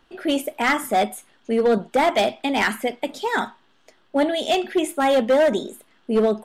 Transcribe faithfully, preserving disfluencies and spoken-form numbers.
increase assets, we will debit an asset account. When we increase liabilities, we will